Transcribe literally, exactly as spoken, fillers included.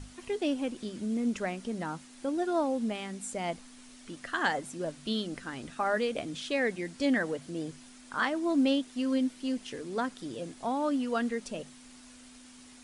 After they had eaten and drank enough, the little old man said, "Because you have been kind-hearted and shared your dinner with me, I will make you in future lucky in all you undertake."